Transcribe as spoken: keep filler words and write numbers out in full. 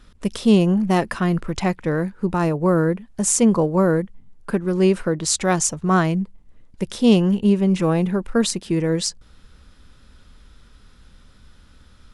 The king, that kind protector, who by a word, a single word, could relieve her distress of mind, the king even joined her persecutors.